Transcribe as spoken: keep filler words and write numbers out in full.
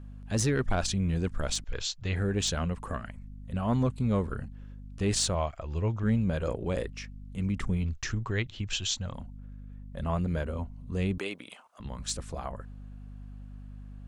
As they were passing near the precipice, they heard a sound of crying, and on looking over, they saw a little green meadow wedged in between two great heaps of snow, and on the meadow lay a baby amongst the flowers.